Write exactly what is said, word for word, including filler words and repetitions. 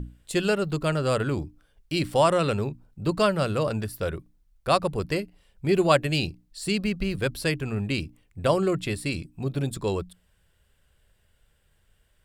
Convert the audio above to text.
చిల్లర దుకాణదారులు ఈ ఫారాలను దుకాణాల్లో అందిస్తారు, కాకపోతే మీరు వాటిని సిబిపి వెబ్సైటు నుండి డౌన్లోడ్ చేసి ముద్రించుకోవచ్చు.